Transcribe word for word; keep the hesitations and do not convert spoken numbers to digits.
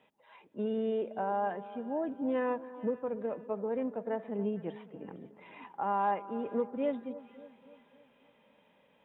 И а, сегодня мы поговорим как раз о лидерстве. А, и, но прежде